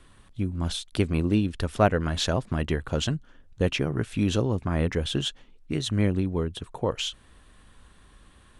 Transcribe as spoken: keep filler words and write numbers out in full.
You must give me leave to flatter myself, my dear cousin, that your refusal of my addresses is merely words of course.